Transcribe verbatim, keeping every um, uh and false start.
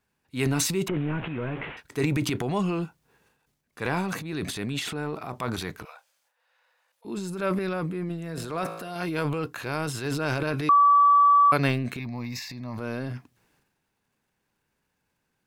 Je na světě nějaký lék, který by ti pomohl? Král chvíli přemýšlel a pak řekl. Uzdravila by mě zlatá jablka ze zahrady panenky mojí synové.